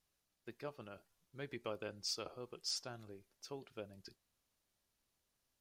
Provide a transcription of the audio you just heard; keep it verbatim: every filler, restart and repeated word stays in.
The Governor, maybe by then Sir Herbert Stanley, told Venning to